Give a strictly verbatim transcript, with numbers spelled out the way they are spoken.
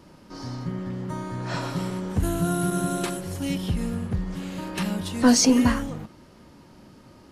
放心吧。